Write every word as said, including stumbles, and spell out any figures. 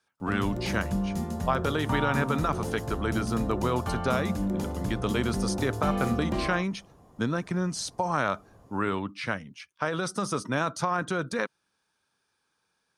real change. I believe we don't have enough effective leaders in the world today, and if we can get the leaders to step up and lead change, then they can inspire real change. Hey listeners, it's now time to adapt.